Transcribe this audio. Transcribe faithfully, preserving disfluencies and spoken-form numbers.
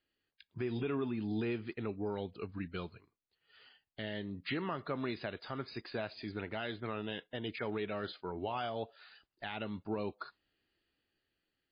They literally live in a world of rebuilding. And Jim Montgomery has had a ton of success. He's been a guy who's been on N H L radars for a while. Adam broke